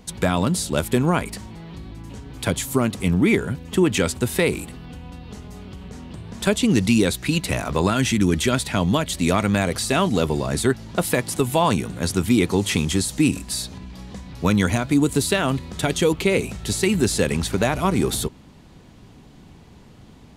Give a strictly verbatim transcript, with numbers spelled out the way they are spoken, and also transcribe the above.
Balance left and right. Touch front and rear to adjust the fade. Touching the D S P tab allows you to adjust how much the automatic sound levelizer affects the volume as the vehicle changes speeds. When you're happy with the sound, touch OK to save the settings for that audio source.